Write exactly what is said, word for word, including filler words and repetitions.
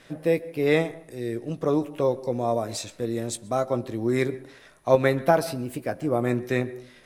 que eh, un producto como Avance Experience va a contribuir a aumentar significativamente